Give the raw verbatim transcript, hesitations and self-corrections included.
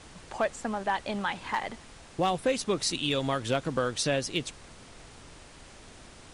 put some of that in my head. While Facebook C E O Mark Zuckerberg says it's